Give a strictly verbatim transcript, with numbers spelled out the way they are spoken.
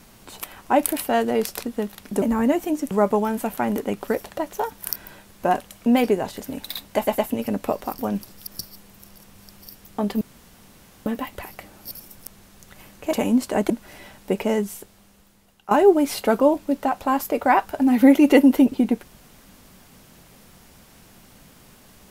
I prefer those to the, the... Now I know things with rubber ones, I find that they grip better, but maybe that's just me. Def definitely going to put that one onto my backpack. Okay, changed, I did, because I always struggle with that plastic wrap, and I really didn't think you'd